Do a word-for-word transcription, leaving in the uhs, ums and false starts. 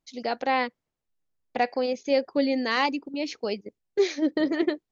te ligar pra, pra conhecer a culinária e comer as coisas.